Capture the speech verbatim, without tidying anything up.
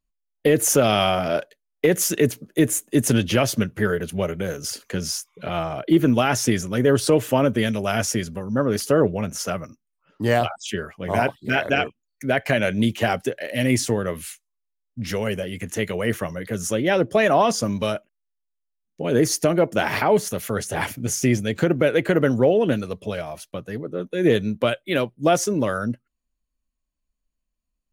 It's uh, it's it's it's it's an adjustment period, is what it is. Because uh, even last season, like they were so fun at the end of last season, but remember they started one and seven. Yeah, last year, like oh, that yeah, that that that kind of kneecapped any sort of joy that you could take away from it. Because it's like, yeah, they're playing awesome, but boy, they stunk up the house the first half of the season. They could have been they could have been rolling into the playoffs, but they they didn't. But you know, lesson learned.